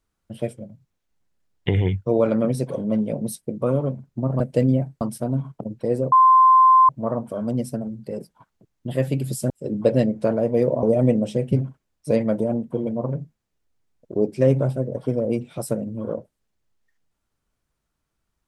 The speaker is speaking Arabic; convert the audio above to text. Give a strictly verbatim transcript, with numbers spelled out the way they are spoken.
أنا خايف منه. ايه هي؟ هو لما مسك ألمانيا ومسك البايرن مرة تانية كان سنة ممتازة، مرة في ألمانيا سنة ممتازة. أنا خايف يجي في السنة البدني بتاع اللعيبة يقع ويعمل مشاكل زي ما بيعمل كل مرة، وتلاقي بقى فجأة كده إيه حصل انهيار.